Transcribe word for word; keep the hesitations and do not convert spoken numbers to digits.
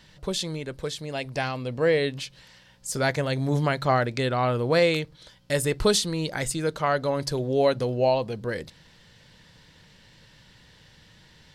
pushing me to push me like down the bridge so that I can like move my car to get it out of the way. As they push me, I see the car going toward the wall of the bridge.